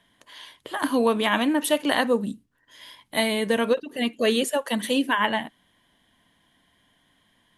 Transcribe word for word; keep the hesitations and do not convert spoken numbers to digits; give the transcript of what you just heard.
لا، هو بيعاملنا بشكل أبوي. آه، درجاته كانت كويسة وكان خايف على.